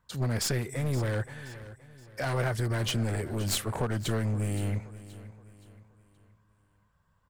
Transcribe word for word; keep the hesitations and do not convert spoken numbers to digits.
So when I say anywhere, I would have to imagine that it was recorded during the